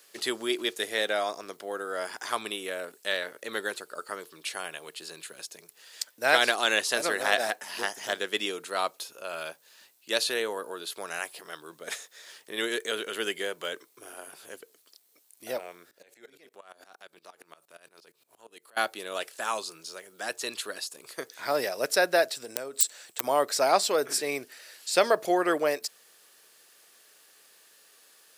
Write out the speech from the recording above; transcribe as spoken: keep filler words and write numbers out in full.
Too, we we have to hit uh, on the border uh, how many uh, uh, immigrants are, are coming from China, which is interesting. That's, kind of uncensored. Had, that. had had a video dropped uh, yesterday or, or this morning. I can't remember, but it, it, was, it was really good. But uh, if, yeah, um, a few other people I, I've been talking about that, and I was like, holy crap, you know, like thousands. Like that's interesting. Hell yeah, let's add that to the notes tomorrow because I also had seen some reporter went.